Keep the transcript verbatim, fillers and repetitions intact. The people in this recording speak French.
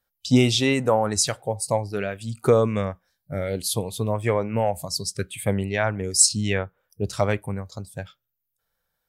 piégé dans les circonstances de la vie comme euh, son, son environnement, enfin son statut familial, mais aussi euh, le travail qu'on est en train de faire.